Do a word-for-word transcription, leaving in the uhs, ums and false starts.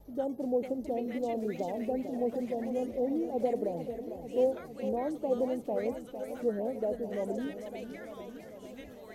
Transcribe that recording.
Then promotion can be on Nizam, then promotion can be on any other brand. So non-permanent tires जो है that is normally